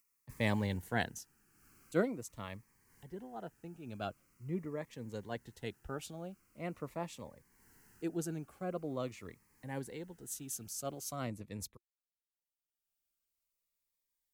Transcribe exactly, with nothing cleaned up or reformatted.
my family and friends. During this time, I did a lot of thinking about new directions I'd like to take personally and professionally. It was an incredible luxury, and I was able to see some subtle signs of inspiration.